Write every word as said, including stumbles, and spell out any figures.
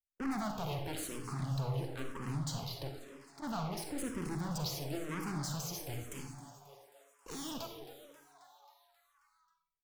Una volta riaperse il corridoio, ancora incerto, trovò una scusa per rivolgersi di nuovo al suo assistente.